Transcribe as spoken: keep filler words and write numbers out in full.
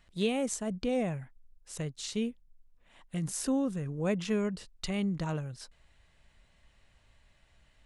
"Yes, I dare," said she, and so they wagered ten dollars.